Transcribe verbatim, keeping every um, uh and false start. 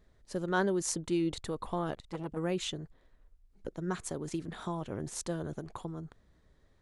so the manner was subdued to a quiet deliberation, but the matter was even harder and sterner than common.